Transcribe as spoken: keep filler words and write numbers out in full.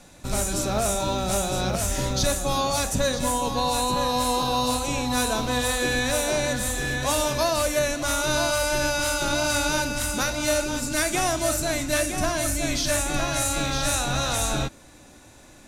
سر شفاعت ما با این علمه آقای من من یه روز نگم حسین دلتنگ میشه.